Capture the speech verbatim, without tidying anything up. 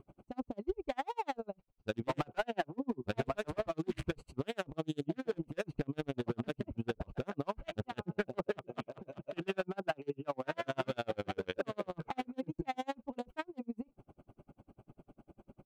Salut, Michael! Salut, bon matin à vous! J'aimerais parler du festival en premier lieu. Michael, c'est quand même un événement qui est plus important, non? C'est l'événement de la région, hein? Euh, Michael, pour le fan de musique.